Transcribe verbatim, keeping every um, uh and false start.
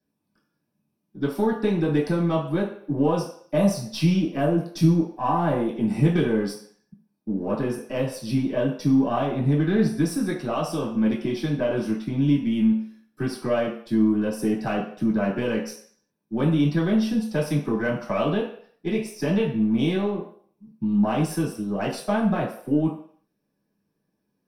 The fourth thing that they came up with was S G L two I inhibitors. What is S G L two I inhibitors? This is a class of medication that has routinely been prescribed to, let's say, type two diabetics. When the interventions testing program trialed it, it extended male mice's lifespan by four